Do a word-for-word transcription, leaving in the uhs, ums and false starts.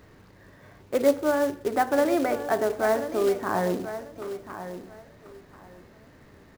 It, differ, it definitely makes a difference to retirees.